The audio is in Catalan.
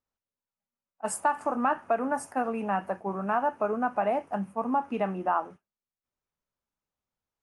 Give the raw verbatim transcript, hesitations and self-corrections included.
Està format per una escalinata coronada per una paret en forma piramidal.